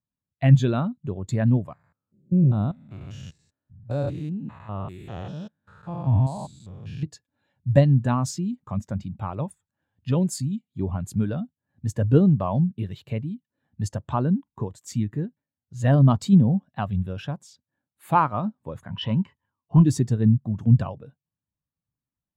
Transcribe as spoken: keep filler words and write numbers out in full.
Angela Dorothea Nowak. Ben Darcy Konstantin Pawlow, Jonesy Johannes Müller, Mister Birnbaum Erich Keddy, Mister Pallen Kurt Zielke, Sal Martino Erwin Wirschatz, Fahrer Wolfgang Schenk, Hundesitterin Gudrun Daube.